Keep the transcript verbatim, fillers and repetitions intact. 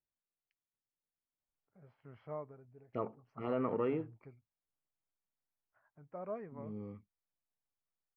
بس مش هقدر اديلك انت طب هل بصراحة انا اكتر قريب؟ من كده. انت قريب اهو. مم.